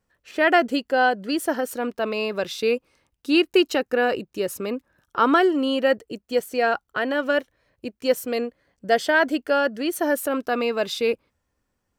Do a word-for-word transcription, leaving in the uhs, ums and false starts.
षडधिक द्विसहस्रं तमे वर्षे कीर्तिचक्र इत्यस्मिन्, अमल् नीरद् इत्यस्य अनवर् इत्यस्मिन्, दशाधिक द्विसहस्रं तमे वर्षे